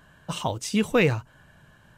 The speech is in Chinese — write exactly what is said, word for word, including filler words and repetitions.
好机会啊！